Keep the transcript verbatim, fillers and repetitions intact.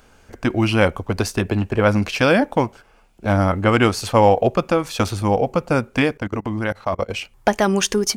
ты уже в какой-то степени привязан к человеку, э, говорю со своего опыта, все со своего опыта, ты это, грубо говоря, хаваешь. Потому что у тебя